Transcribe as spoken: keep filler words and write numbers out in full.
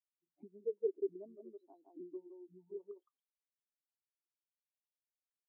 And the members are involved.